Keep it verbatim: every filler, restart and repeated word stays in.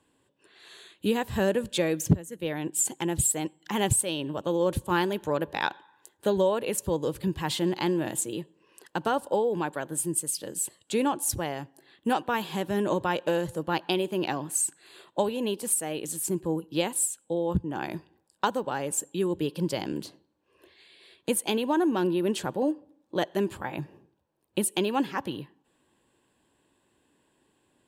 You have heard of Job's perseverance and have, sent, and have seen what the Lord finally brought about. The Lord is full of compassion and mercy. Above all, my brothers and sisters, do not swear, not by heaven or by earth or by anything else. All you need to say is a simple yes or no. Otherwise, you will be condemned. Is anyone among you in trouble? Let them pray. Is anyone happy?